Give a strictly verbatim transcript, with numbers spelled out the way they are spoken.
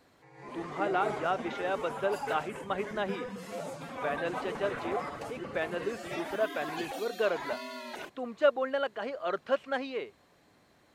तुम्हाला या विषयाबद्दल काहीच माहित नाही. पॅनलच्या चर्चेत एक पॅनलिस्ट दुसऱ्या पॅनलिस्टवर गरजला. तुमच्या बोलण्याला काही अर्थच नाहीये.